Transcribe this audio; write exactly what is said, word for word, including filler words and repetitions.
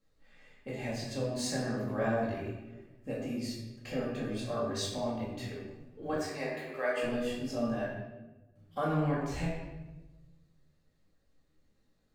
It has its own center of gravity that these characters are responding to. Once again, congratulations on that. On the more tech